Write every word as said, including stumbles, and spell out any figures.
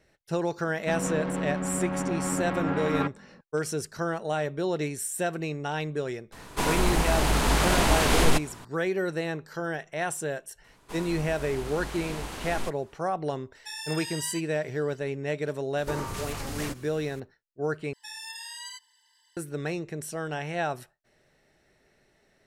Total current assets at sixty-seven billion dollars versus current liabilities seventy-nine billion dollars. When you have current liabilities greater than current assets, then you have a working capital problem, and we can see that here with a negative eleven point three billion dollars working. This is the main concern I have